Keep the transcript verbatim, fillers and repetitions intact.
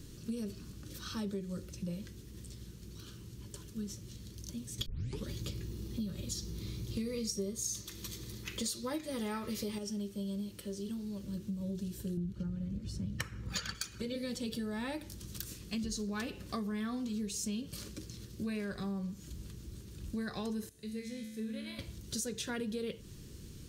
We have hybrid work today. Wow, I thought it was Thanksgiving break. Anyways, here is this. Just wipe that out if it has anything in it, because you don't want like moldy food growing in your sink. Then you're going to take your rag and just wipe around your sink where um where all the, if there's any food in it, just like try to get it